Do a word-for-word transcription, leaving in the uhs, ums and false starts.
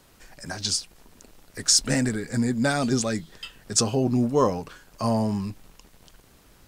And I just expanded it, and it now is like it's a whole new world. Um,